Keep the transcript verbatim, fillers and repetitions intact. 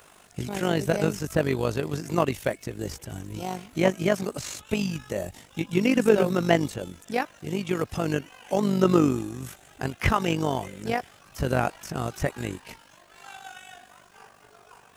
He tries, tries that. That's the time he was. It was. It's not effective this time. He, yeah. He, has, he hasn't got the speed there. You, you need a bit so, of momentum. Yep. You need your opponent on the move and coming on yep. to that uh, technique.